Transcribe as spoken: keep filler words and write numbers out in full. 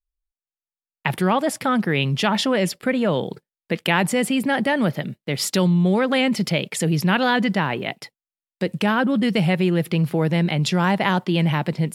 After all this conquering, Joshua is pretty old, but God says he's not done with him. There's still more land to take, so he's not allowed to die yet. But God will do the heavy lifting for them and drive out the inhabitants